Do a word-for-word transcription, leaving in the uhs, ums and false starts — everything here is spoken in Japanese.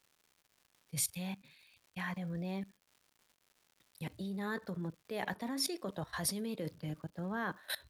ですね。いや、でもね、いや、いいなと思って、新しいことを始めるということは、